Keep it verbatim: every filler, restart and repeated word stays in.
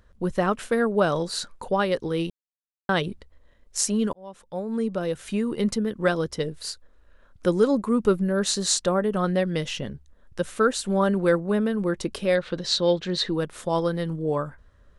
without farewells, quietly, night, seen off only by a few intimate relatives. The little group of nurses started on their mission, the first one where women were to care for the soldiers who had fallen in war.